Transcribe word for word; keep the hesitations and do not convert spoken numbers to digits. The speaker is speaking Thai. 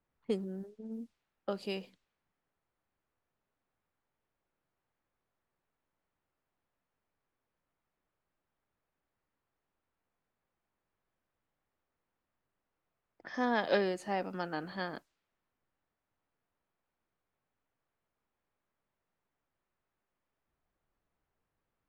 ถึงโอเคห้าเออใช่ประมาณนั้นห้า